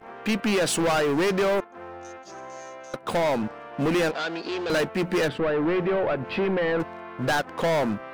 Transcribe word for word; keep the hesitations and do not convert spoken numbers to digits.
p p s y radio dot com. Muli ang aming email ay p p s y radio at gmail dot com.